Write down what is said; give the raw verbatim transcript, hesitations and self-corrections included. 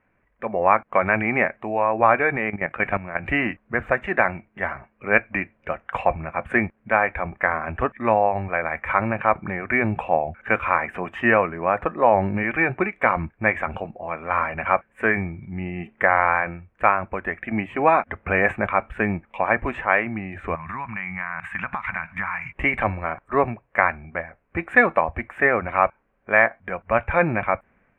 ต้องบอกว่าก่อนหน้านี้เนี่ยตัว Warden เองเนี่ยเคยทำงานที่เว็บไซต์ชื่อดังอย่าง เรดดิต ดอท คอม นะครับซึ่งได้ทำการทดลองหลายๆครั้งนะครับในเรื่องของเครือข่ายโซเชียลหรือว่าทดลองในเรื่องพฤติกรรมในสังคมออนไลน์นะครับซึ่งมีการสร้างโปรเจกต์ที่มีชื่อว่า The Place นะครับซึ่งขอให้ผู้ใช้มีส่วนร่วมในงานศิลปะขนาดใหญ่ที่ทำงานร่วมกันแบบพิกเซลต่อพิกเซลนะครับและ The Button นะครับ